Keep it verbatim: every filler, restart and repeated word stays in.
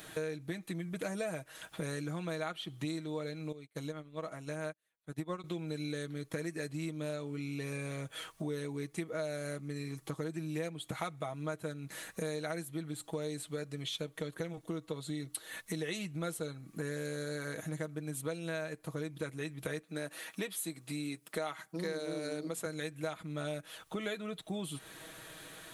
البنت من بيت أهلها، فاللي هو ما يلعبش بديله ولا إنه يكلمها من ورا أهلها، فدي برضه من ال من التقاليد القديمة وال و وتبقى من التقاليد اللي هي مستحبة عامةً. آآ العريس بيلبس كويس وبيقدّم الشبكة ويتكلموا بكل التفاصيل. العيد مثلًا آآ إحنا كان بالنسبة لنا التقاليد بتاعة العيد بتاعتنا لبس جديد، كحك، إمم، إمم، إمم. مثلًا العيد لحمة، كل عيد وليه طقوسه.